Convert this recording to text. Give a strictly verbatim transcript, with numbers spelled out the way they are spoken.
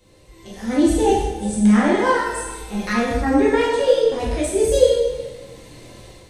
If honey stick is not in a box and I was hungry my tree by Christmas Eve,